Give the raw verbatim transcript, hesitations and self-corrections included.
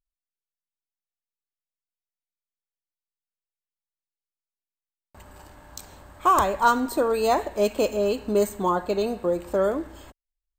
Hi, I'm Taria, aka Miss Marketing Breakthrough,